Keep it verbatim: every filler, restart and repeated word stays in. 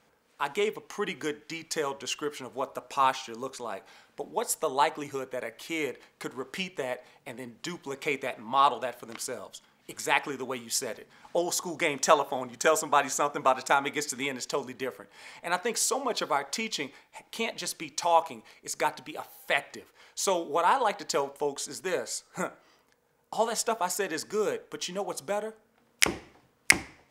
I gave a pretty good detailed description of what the posture looks like, but what's the likelihood that a kid could repeat that and then duplicate that and model that for themselves? Exactly the way you said it. Old school game telephone, you tell somebody something, by the time it gets to the end, it's totally different. And I think so much of our teaching can't just be talking, it's got to be effective. So what I like to tell folks is this, all that stuff I said is good, but you know what's better?